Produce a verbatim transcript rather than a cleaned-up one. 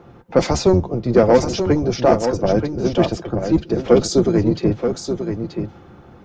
Verfassung und die daraus entspringende Staatsgewalt sind durch das Prinzip der Volkssouveränität